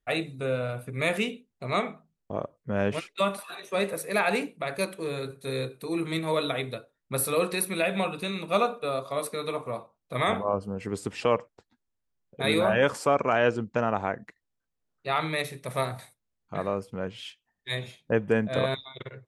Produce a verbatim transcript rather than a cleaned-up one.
لعيب آه، في دماغي، تمام. اه وانت ماشي. تقعد تسالني شويه اسئله عليه، بعد كده تق- ت- تقول مين هو اللعيب ده. بس لو قلت اسم اللعيب مرتين غلط آه، خلاص كده دورك راح، تمام. خلاص ماشي بس بشرط، اللي ايوه هيخسر هيعزم تاني على حاجة. يا عم ماشي اتفقنا. خلاص ماشي. ماشي. ابدأ انت آه بقى.